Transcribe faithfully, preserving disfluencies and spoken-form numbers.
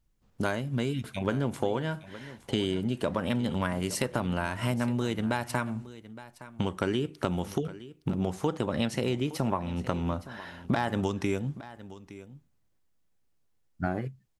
Đấy, mấy phỏng vấn đường phố nhá, thì như kiểu bọn em nhận ngoài thì sẽ tầm là hai năm mươi đến ba trăm một clip, tầm một phút. Một phút thì bọn em sẽ edit trong vòng tầm ờ, ba đến bốn tiếng. Đấy.